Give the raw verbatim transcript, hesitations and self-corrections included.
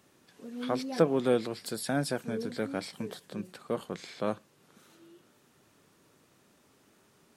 Халдлага үл ойлголцол сайн сайхны төлөөх алхам тутамд тохиох боллоо.